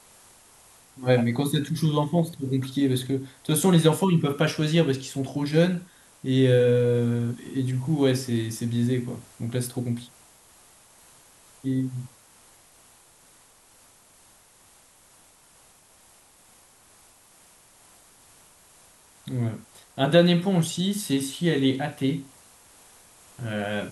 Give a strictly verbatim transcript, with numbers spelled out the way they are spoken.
Ouais, mais quand ça touche aux enfants, c'est trop compliqué parce que de toute façon, les enfants, ils peuvent pas choisir parce qu'ils sont trop jeunes et, euh, et du coup, ouais, c'est c'est biaisé quoi. Donc là, c'est trop compliqué. Et ouais. Un dernier point aussi, c'est si elle est athée. Euh,